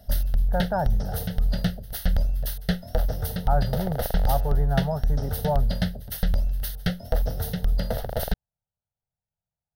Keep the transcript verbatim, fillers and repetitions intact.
κατάλληλα. Ας μην αποδυναμώσει λοιπόν